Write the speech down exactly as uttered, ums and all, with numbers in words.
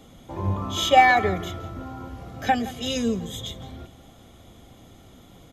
shattered, confused.